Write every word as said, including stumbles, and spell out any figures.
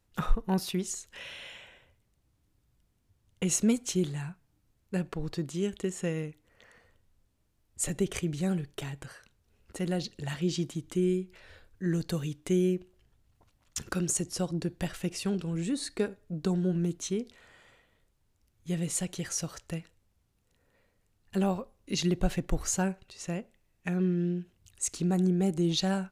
en Suisse. Et ce métier-là, là, pour te dire, tu sais, c'est, ça décrit bien le cadre. C'est la, la rigidité, l'autorité, comme cette sorte de perfection dont jusque dans mon métier, il y avait ça qui ressortait. Alors, je ne l'ai pas fait pour ça, tu sais. Euh, ce qui m'animait déjà